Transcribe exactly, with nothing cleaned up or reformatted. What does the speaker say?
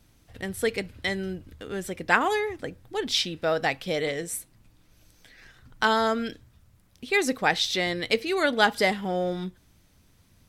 And it's like a, and it was like a dollar. Like, what a cheapo that kid is. Um, here's a question. If you were left at home